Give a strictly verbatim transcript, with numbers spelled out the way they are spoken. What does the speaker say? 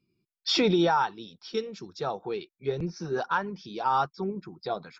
叙利亚礼天主教会源自安提阿宗主教的